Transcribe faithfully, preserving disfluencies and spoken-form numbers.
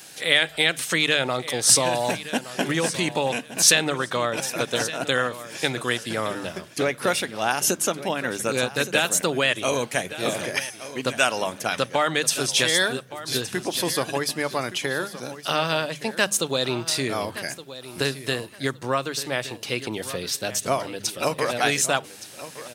Aunt, Aunt Frida and Uncle Saul, real people, send the regards that they're they're in the great beyond now. Do I crush a glass at some point, or is that, yeah, that that's the wedding? Oh, okay. Yeah. okay. We did that a long time ago. The bar mitzvah is just the, the, people supposed to hoist me up on a chair? Uh, I think that's the wedding too. Oh, okay. The the your brother smashing cake in your face. That's the bar mitzvah. Oh, right. At least that.